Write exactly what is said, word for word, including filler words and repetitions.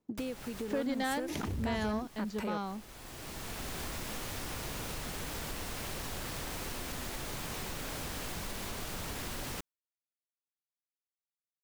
Ferdinand, Mel, and Jamal.